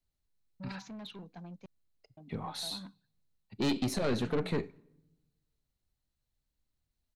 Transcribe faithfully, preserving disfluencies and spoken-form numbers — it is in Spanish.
no hacen absolutamente nada. Dios. Y, y sabes, yo creo que